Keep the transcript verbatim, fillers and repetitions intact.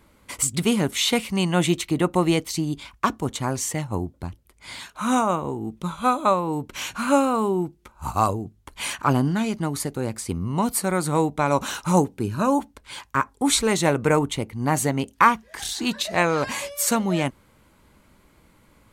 Zdvihl všechny nožičky do povětří a počal se houpat. Houp, houp, houp, houp. Ale najednou se to jaksi moc rozhoupalo, houpy houp, a už ležel Brouček na zemi a křičel, co mu jen